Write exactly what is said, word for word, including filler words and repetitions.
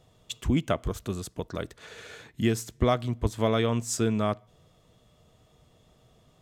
tweeta prosto ze Spotlight. Jest plugin pozwalający na